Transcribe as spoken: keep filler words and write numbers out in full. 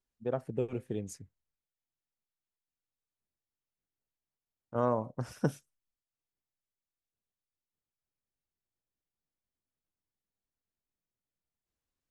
بيلعب في الدوري الفرنسي. اه.